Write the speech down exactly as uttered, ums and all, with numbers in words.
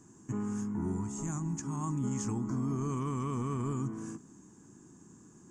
我想唱一首歌。